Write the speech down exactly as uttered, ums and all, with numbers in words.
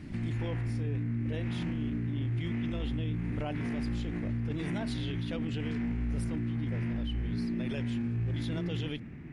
i chłopcy ręczni i piłki nożnej brali z was przykład. To nie znaczy, że chciałbym, żeby zastąpili was na waszym miejscu, najlepszym. Bo liczę na to, że wy